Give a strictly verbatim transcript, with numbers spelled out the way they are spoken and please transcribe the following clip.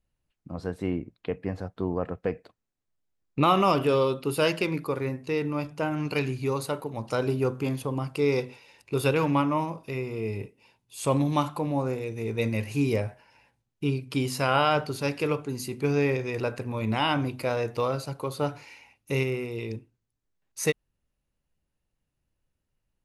No sé si, ¿qué piensas tú al respecto? No, no, yo, tú sabes que mi corriente no es tan religiosa como tal y yo pienso más que los seres humanos eh, somos más como de, de- de energía y quizá tú sabes que los principios de, de la termodinámica, de todas esas cosas, eh,